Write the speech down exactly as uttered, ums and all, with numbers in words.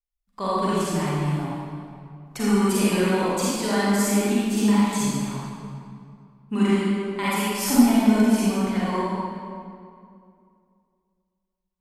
꺼부리지 말며 두 재료로 집조한 것을 잊지 말지며 물은 아직 손에 넣지 못하고